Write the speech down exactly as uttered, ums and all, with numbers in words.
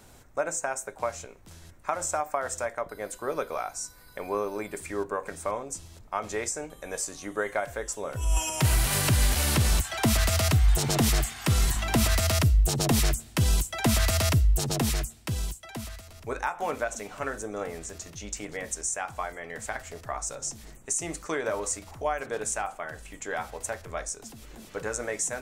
Let us ask the question, how does Sapphire stack up against Gorilla Glass? And will it lead to fewer broken phones? I'm Jason, and this is uBreak iFix Learn. With Apple investing hundreds of millions into G T Advance's Sapphire manufacturing process, it seems clear that we'll see quite a bit of Sapphire in future Apple tech devices. But does it make sense